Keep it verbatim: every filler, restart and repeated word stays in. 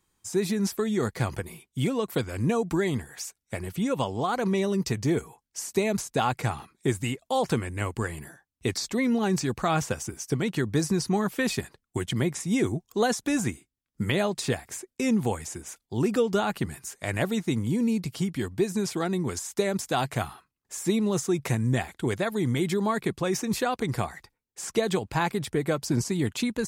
Decisions for your company. You look for the no-brainers. And if you have a lot of mailing to do, Stamps dot com is the ultimate no-brainer. It streamlines your processes to make your business more efficient, which makes you less busy. Mail checks, invoices, legal documents, and everything you need to keep your business running with Stamps dot com. Seamlessly connect with every major marketplace and shopping cart. Schedule package pickups and see your cheapest